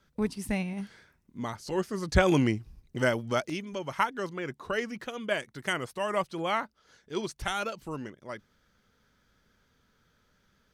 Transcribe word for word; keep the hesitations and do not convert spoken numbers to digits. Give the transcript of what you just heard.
What you saying? My sources are telling me that even though the Hot Girls made a crazy comeback to kind of start off July, it was tied up for a minute. Like,